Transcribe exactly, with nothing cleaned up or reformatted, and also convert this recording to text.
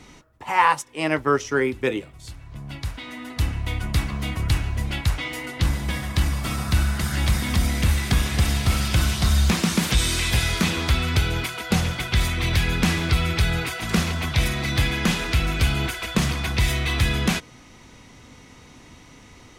past anniversary videos.